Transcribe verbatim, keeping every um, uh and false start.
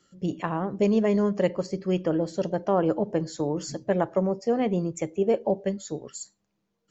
B A veniva inoltre costituito l'Osservatorio Open Source per la promozione di iniziative open source.